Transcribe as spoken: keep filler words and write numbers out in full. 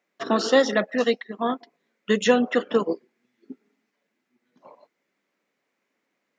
Française la plus récurrente de John Turturro.